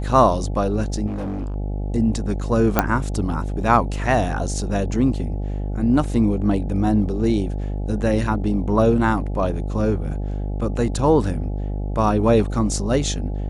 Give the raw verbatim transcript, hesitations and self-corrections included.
cars by letting them into the Clover aftermath without care as to their drinking, and nothing would make the men believe that they had been blown out by the Clover, but they told him, by way of consolation,